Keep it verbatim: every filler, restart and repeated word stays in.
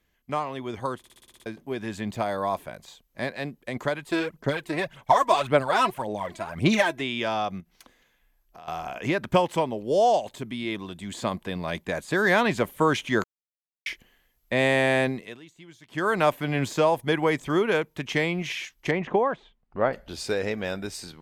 not only with Hurts, with his entire offense. And and and credit to credit to him. Harbaugh's been around for a long time. He had the um, uh, he had the pelts on the wall to be able to do something like that. Sirianni's a first-year coach, and at least he was secure enough in himself midway through to to change change course. Right. Just say, hey, man, this is